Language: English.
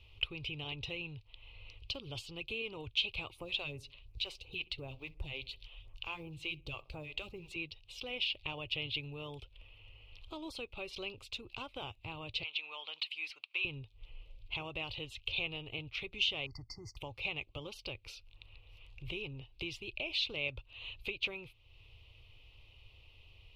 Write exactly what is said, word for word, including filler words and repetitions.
twenty nineteen. To listen again or check out photos, just head to our webpage, rnz.co.nz slash Our Changing World. I'll also post links to other Our Changing World interviews with Ben. How about his cannon and trebuchet to test volcanic ballistics? Then there's the Ash Lab, featuring